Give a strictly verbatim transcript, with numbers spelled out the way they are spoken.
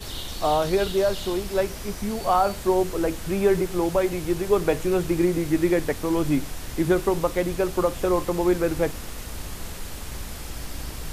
Uh, here they are showing like if you are from like three-year diploma in engineering or bachelor's degree in engineering and technology, if you're from mechanical, production, automobile manufacturing,